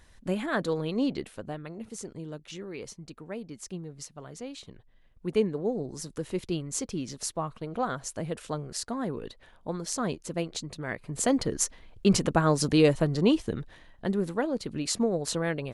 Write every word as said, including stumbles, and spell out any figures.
They had all they needed for their magnificently luxurious and degraded scheme of civilization. Within the walls of the fifteen cities of sparkling glass they had flung skyward, on the sites of ancient American centres, into the bowels of the earth underneath them, and with relatively small surrounding